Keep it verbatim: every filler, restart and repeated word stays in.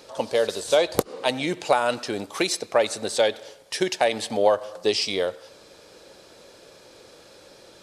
compared to the South, and you plan to increase the price in the South two times more this year.